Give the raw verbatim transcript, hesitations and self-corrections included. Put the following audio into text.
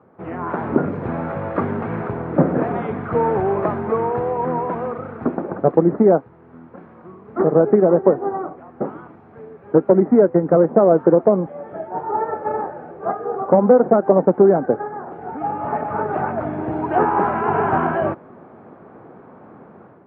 La policía se retira después. El policía que encabezaba el pelotón conversa con los estudiantes.